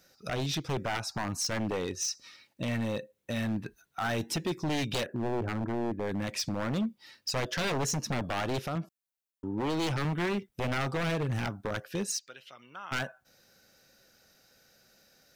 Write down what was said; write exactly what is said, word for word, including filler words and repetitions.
I usually play basketball on Sundays, and it and I typically get really hungry the next morning. So I try to listen to my body. If I'm really hungry, then I'll go ahead and have breakfast. But if I'm not,